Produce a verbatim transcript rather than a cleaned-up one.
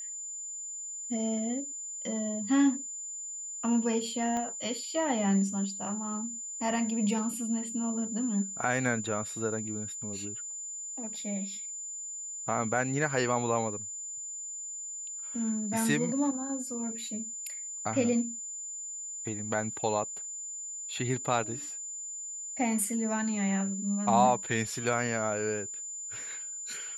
Ve e, heh, ama bu eşya eşya yani sonuçta, ama herhangi bir cansız nesne olur değil mi? Aynen, cansız herhangi bir nesne olabilir. Okey. Tamam, ben yine hayvan bulamadım. Hmm, ben İsim, buldum ama zor bir şey. aha, Pelin. benim ben Polat. Şehir Paris. Pensilvanya yazdım ben de. Aa, Pensilvanya, evet.